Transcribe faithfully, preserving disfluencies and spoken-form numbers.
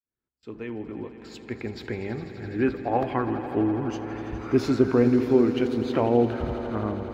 So they will look spick and span, and it is all hardwood floors. This is a brand new floor just installed. Um,